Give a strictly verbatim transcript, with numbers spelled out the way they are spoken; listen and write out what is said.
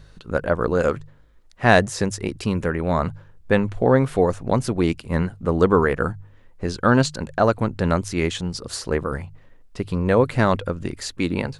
that ever lived, had, since eighteen thirty-one, been pouring forth once a week in The Liberator his earnest and eloquent denunciations of slavery, taking no account of the expedient